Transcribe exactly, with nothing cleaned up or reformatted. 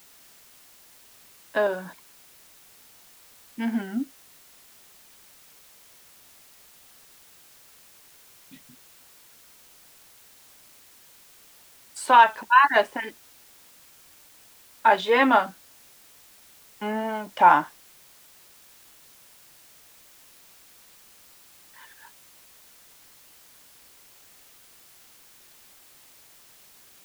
Hã. Uhum. Só a clara? Você A gema? Hum, tá.